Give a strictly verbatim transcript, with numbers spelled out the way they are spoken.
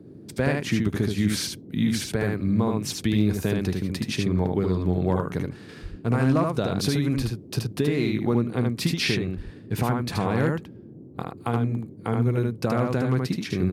respect you because you've you've spent months being authentic and teaching them what will and won't work. And and I love that. And so even to, to today, when I'm teaching, if I'm tired, I'm I'm going to dial down my teaching.